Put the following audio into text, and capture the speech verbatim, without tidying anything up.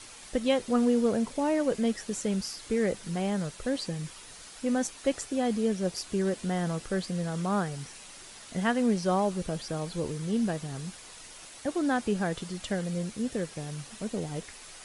But yet when we will inquire what makes the same spirit man or person, we must fix the ideas of spirit, man, or person in our minds, and having resolved with ourselves what we mean by them, it will not be hard to determine in either of them, or the like,